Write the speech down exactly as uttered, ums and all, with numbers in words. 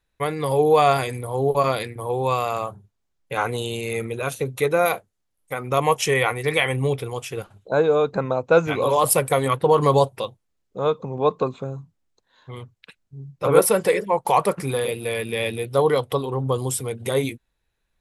كمان ان هو ان هو ان هو يعني من الاخر كده، كان ده ماتش يعني رجع من الموت الماتش ده. ايوه كان معتزل يعني هو اصلا. اصلا كان يعتبر مبطل. اه كان مبطل فعلا. مم. طب طب. بس انت ايه توقعاتك ل- ل- ل- لدوري ابطال اوروبا الموسم الجاي؟